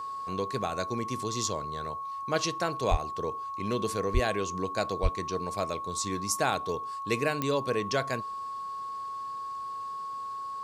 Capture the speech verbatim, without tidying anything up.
che vada come i tifosi sognano. Ma c'è tanto altro: il nodo ferroviario sbloccato qualche giorno fa dal Consiglio di Stato, le grandi opere già cantiere